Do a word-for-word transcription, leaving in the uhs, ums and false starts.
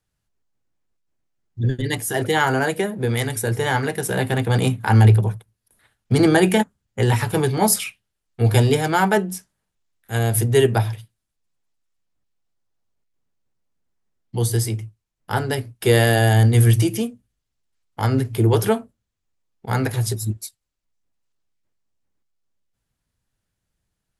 بما انك سالتني على ملكه بما انك سالتني على ملكه، اسالك انا كمان ايه عن ملكه برضه. مين الملكه اللي حكمت مصر وكان ليها معبد آه، في الدير البحري؟ بص يا سيدي، عندك آه، نفرتيتي، وعندك كليوباترا، وعندك حتشبسوت.